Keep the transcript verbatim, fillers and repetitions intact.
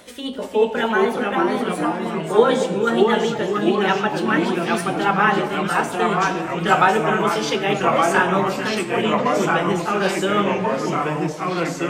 Fica, for para mais, para mais, mais. Hoje, o arrendamento aqui é a parte mais difícil do trabalho, tem bastante. O trabalho é para você chegar e começar, não ficar escolhendo tudo, é restauração,